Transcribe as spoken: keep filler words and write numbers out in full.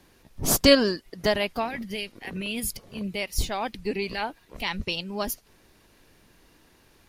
Still, the record they amassed in their short guerrilla campaign was